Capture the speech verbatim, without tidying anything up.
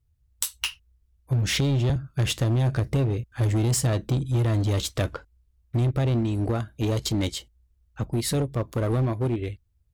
Omushaija ashutami aha katebe ajwaire esaati y'erangi ya kitaka n'empare ndaingwa eya kinekye. Akwitse orupapura rw'amahurire.